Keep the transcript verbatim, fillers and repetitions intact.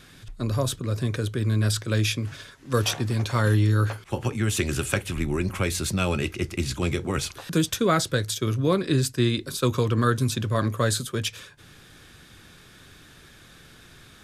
And the hospital, I think, has been in escalation virtually the entire year. What, what you're saying is effectively we're in crisis now and it, it is going to get worse. There's two aspects to it. One is the so-called emergency department crisis, which